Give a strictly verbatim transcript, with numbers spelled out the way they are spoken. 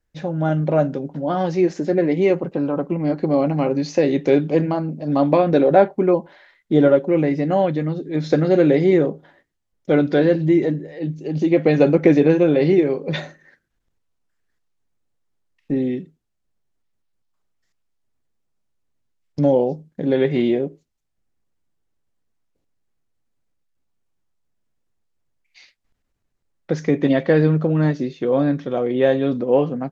hecho un man random, como, ah, sí, usted es el elegido porque el oráculo me dijo que me van a enamorar de usted. Y entonces el man, el man va donde el oráculo y el oráculo le dice, no, yo no, usted no es el elegido. Pero entonces él, di- él, él- él sigue pensando que sí eres el elegido. Sí, no, el elegido. Pues que tenía que hacer un- como una decisión entre la vida de ellos dos, una